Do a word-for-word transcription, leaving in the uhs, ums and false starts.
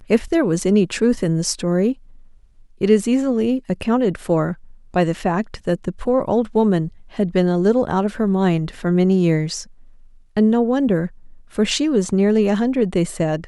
If there was any truth in the story, it is easily accounted for by the fact that the poor old woman had been a little out of her mind for many years. And no wonder, for she was nearly a hundred, they said.